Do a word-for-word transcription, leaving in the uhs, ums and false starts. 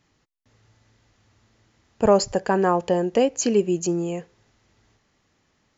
просто канал тнт телевидение